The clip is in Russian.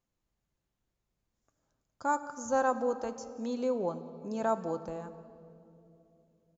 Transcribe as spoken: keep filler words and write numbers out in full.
как заработать миллион не работая